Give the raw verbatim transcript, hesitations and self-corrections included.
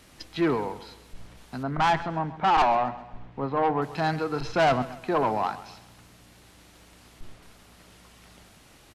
joules, and the maximum power was over ten to the seventh kilowatts.